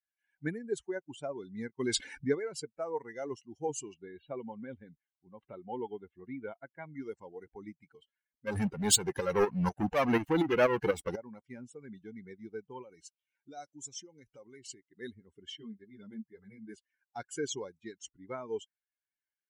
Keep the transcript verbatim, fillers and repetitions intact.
Menéndez fue acusado el miércoles de haber aceptado regalos lujosos de Salomon Melhem, un oftalmólogo de Florida, a cambio de favores políticos. Melhem también se declaró no culpable y fue liberado tras pagar una fianza de millón y medio de dólares. La acusación establece que Melhem ofreció indebidamente a Menéndez acceso a jets privados,